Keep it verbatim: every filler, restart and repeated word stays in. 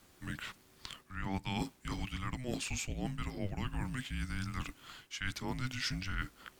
Rüyada Yahudilere mahsus olan bir havra görmek iyi değildir. Şeytani düşünceye